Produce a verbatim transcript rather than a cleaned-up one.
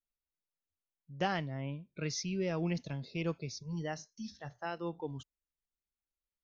Danae recibe a un extranjero que es Midas disfrazado como su padre.